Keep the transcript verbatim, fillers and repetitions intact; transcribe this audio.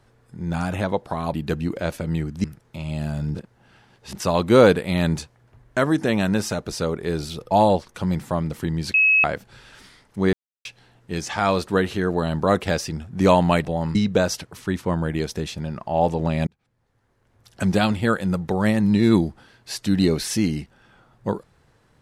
not have a problem. W F M U, and it's all good. And everything on this episode is all coming from the Free Music Archive, which is housed right here where I'm broadcasting the almighty, the best freeform radio station in all the land. I'm down here in the brand new Studio C, where